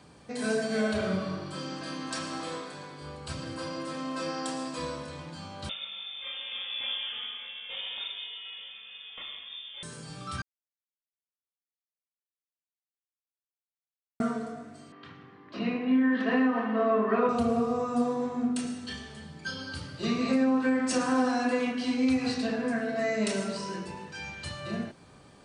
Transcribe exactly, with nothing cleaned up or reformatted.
Ten years down the road, he held her tight and kissed her lips.